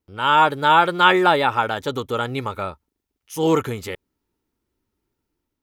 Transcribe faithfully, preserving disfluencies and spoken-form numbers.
नाड नाड नाडला ह्या हाडाच्या दोतोरांनी म्हाका. चोर खंयचे!